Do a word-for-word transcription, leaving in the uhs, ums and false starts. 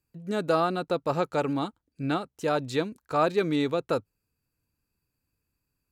ಯಜ್ಞದಾನತಪಃಕರ್ಮ ನ ತ್ಯಾಜ್ಯಂ ಕಾರ್ಯಮೇವ ತತ್।